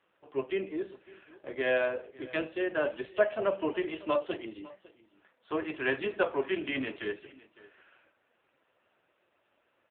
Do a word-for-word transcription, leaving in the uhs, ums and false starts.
protein is, uh, you can say the destruction of protein is not so easy. So it resists the protein denaturation.